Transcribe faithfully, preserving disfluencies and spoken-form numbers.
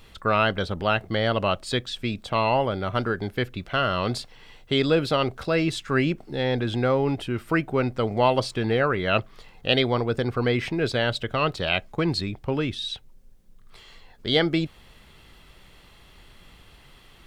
Described as a black male about six feet tall and one hundred fifty pounds. He lives on Clay Street and is known to frequent the Wollaston area. Anyone with information is asked to contact Quincy Police. The M B